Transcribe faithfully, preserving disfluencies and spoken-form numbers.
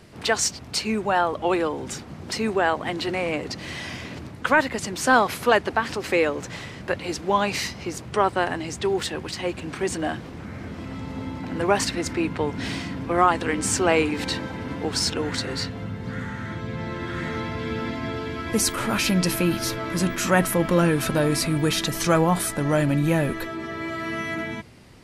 just too well oiled, too well engineered. Caradocus himself fled the battlefield, but his wife, his brother and his daughter were taken prisoner. And the rest of his people were either enslaved or slaughtered. This crushing defeat was a dreadful blow for those who wished to throw off the Roman yoke.